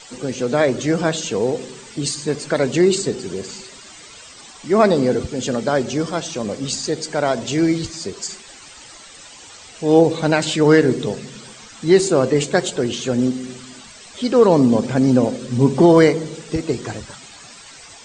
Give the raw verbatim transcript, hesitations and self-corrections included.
福音書だいじゅうはち章いっ節からじゅういち節です。ヨハネによる福音書のだいじゅうはち章のいっ節からじゅういち節。こう話し終えると、イエスは弟子たちと一緒にキドロンの谷の向こうへ出て行かれた。